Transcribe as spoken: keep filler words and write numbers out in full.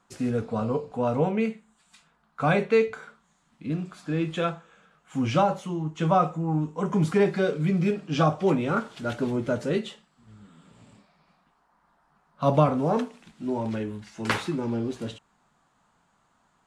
stile Kuaromi, Kaitek, in scrie aici, Fujatsu, ceva cu... Oricum scrie că vin din Japonia, dacă vă uitați aici. Habar nu am, nu am mai folosit, nu am mai văzut așa.